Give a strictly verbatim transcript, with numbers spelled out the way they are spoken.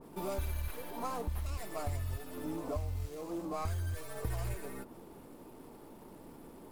But my time, I hope you don't really mind.